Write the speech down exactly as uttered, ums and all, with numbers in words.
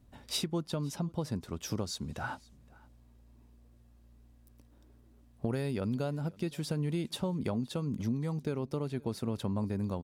십오 점 삼 퍼센트로 줄었습니다. 올해 연간 합계 출산율이 처음 영 점 육 명대로 떨어질 것으로 전망되는 가운데